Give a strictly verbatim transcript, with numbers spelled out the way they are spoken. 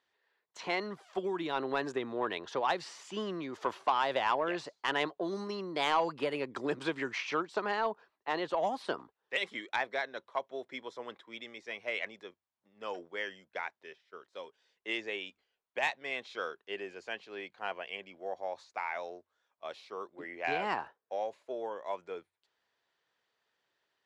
ten forty on Wednesday morning. So I've seen you for five hours, yes. and I'm only now getting a glimpse of your shirt somehow, and it's awesome. Thank you. I've gotten a couple of people, someone tweeting me saying, hey, I need to know where you got this shirt. So it is a Batman shirt. It is essentially kind of an Andy Warhol style uh, shirt where you have yeah. all four of the